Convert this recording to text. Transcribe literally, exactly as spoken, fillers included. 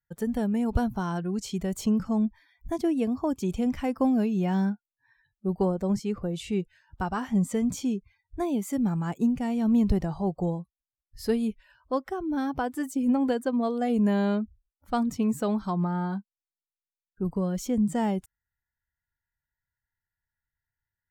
真的没有办法如期的清空，那就延后几天开工而已啊。如果东西回去，爸爸很生气，那也是妈妈应该要面对的后果。所以我干嘛把自己弄得这么累呢？放轻松好吗？如果现在